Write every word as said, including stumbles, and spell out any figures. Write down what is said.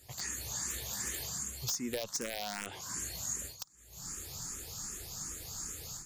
we see that uh,